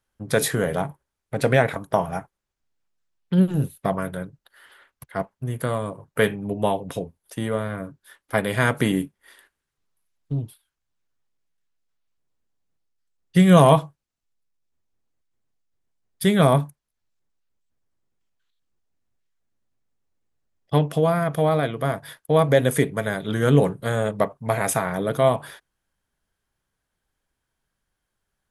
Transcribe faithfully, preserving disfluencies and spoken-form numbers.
มันจะเฉื่อยละมันจะไม่อยากทำต่อละอืมประมาณนั้นครับนี่ก็เป็นมุมมองของผมที่ว่าภายในห้าปีอืมจริงเหรอจริงเหรอเพราะเพราะว่าเพราะว่าอะไรรู้ป่ะเพราะว่าเบนฟิตมันอะเหลือหล่นเออแบบมหาศาลแล้วก็